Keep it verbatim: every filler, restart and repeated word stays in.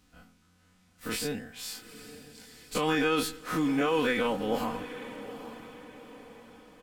for sinners. It's only those who know they don't belong